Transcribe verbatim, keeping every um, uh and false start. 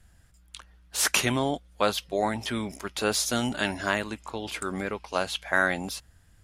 Schimmel was born to Protestant and highly cultured middle-class parents.